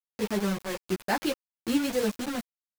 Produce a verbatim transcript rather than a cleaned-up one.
приходила на проект «Спектакли» и видела фильмы